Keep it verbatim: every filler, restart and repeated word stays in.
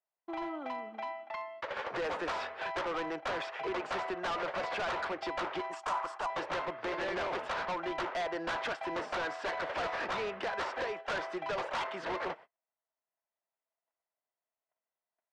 There's this never-ending thirst. It exists and all of us try to quench it, but getting stuff for stuff has never been enough. It's only an ad and not trusting the son's sacrifice. You ain't gotta stay thirsty, those Akis will come.